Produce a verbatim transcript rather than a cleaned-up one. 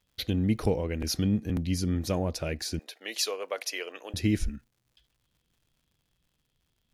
Mikroorganismen in diesem Sauerteig sind Milchsäurebakterien und Hefen.